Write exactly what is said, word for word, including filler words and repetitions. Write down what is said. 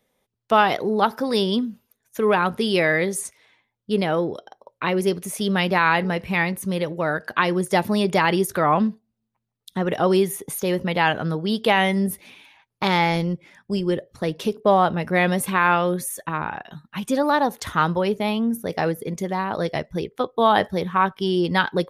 But luckily, throughout the years, you know, I was able to see my dad. My parents made it work. I was definitely a daddy's girl. I would always stay with my dad on the weekends, and we would play kickball at my grandma's house. Uh, I did a lot of tomboy things. Like I was into that. Like I played football. I played hockey, not like